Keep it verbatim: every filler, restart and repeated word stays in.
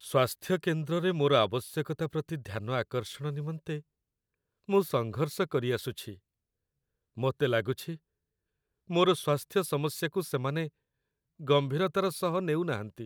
ସ୍ୱାସ୍ଥ୍ୟ କେନ୍ଦ୍ରରେ ମୋର ଆବଶ୍ୟକତା ପ୍ରତି ଧ୍ୟାନ ଆକର୍ଷଣ ନିମନ୍ତେ ମୁଁ ସଂଘର୍ଷ କରିଆସୁଛି। ମୋତେ ଲାଗୁଛି, ମୋର ସ୍ୱାସ୍ଥ୍ୟ ସମସ୍ୟାକୁ ସେମାନେ ଗମ୍ଭୀରତାର ସହ ନେଉନାହାନ୍ତି।